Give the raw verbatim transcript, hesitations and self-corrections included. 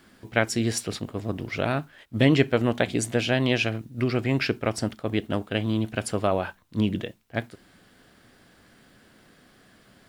Pracy jest stosunkowo duża. Będzie pewno takie zdarzenie, że dużo większy procent kobiet na Ukrainie nie pracowała nigdy. Tak?